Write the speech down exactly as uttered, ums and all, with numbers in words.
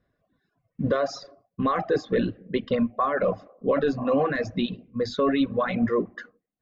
Thus, Marthasville became part of what is known as the Missouri Wine Route.